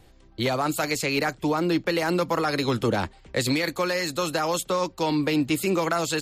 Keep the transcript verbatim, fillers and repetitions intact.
Y avanza que seguirá actuando y peleando por la agricultura. Es miércoles dos de agosto con veinticinco grados